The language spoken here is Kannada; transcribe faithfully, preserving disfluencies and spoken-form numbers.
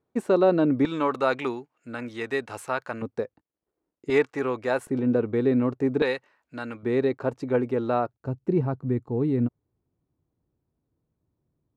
ಈ ಸಲ ನನ್ ಬಿಲ್ ನೋಡ್ದಾಗ್ಲೂ ನಂಗ್ ಎದೆ ಧಸಾಕ್ ಅನ್ನುತ್ತೆ. ಏರ್ತಿರೋ ಗ್ಯಾಸ್ ಸಿಲಿಂಡರ್ ಬೆಲೆ ನೋಡ್ತಿದ್ರೆ ನನ್ ಬೇರೆ ಖರ್ಚ್ಗಳ್ಗೆಲ್ಲ ಕತ್ರಿ ಹಾಕ್ಬೇಕೋ ಏನೋ.